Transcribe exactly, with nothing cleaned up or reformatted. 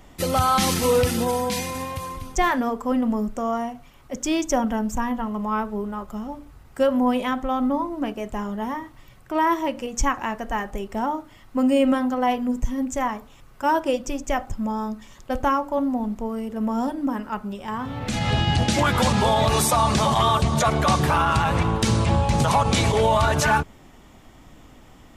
cha nó khôi nó mừng tôi chỉ chọn làm sai rằng là mọi vụ nó có cứ môi áp lo nón mấy cái tàu đó lá hay cái chắc à cái tà tì có mà người mang cái này nu than chạy có cái chi chập thầm là tao con mồn bồi là mớn màn ọt nhỉ á